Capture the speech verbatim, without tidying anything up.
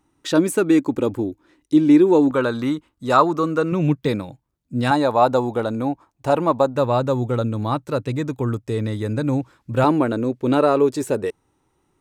ಕ್ಷಮಿಸಬೇಕು ಪ್ರಭೂ, ಇಲ್ಲಿರುವವುಗಳಲ್ಲಿ ಯಾವುದೊಂದನ್ನೂ ಮುಟ್ಟೆನು, ನ್ಯಾಯವಾದವುಗಳನ್ನು ಧರ್ಮಬದ್ಧವಾದವುಗಳನ್ನು ಮಾತ್ರ ತೆಗೆದುಕೊಳ್ಳುತ್ತೇನೆ ಎಂದನು ಬ್ರಾಹ್ಮಣನು ಪುನರಾಲೋಚಿಸದೆ